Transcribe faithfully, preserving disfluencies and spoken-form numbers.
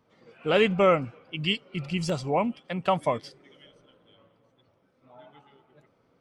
Let it burn. It, gi- it gives us warmth and comfort.